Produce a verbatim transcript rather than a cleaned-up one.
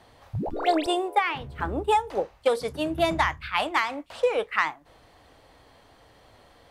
正经在承天府，就是今天的台南赤坎。